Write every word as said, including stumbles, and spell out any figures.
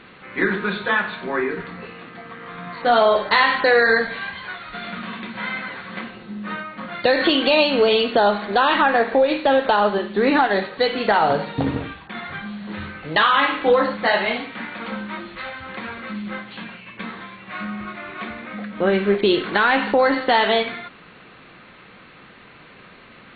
Here's the stats for you. So after thirteen game winnings of nine hundred forty-seven thousand three hundred fifty dollars, nine four seven. Let me repeat, nine four seven.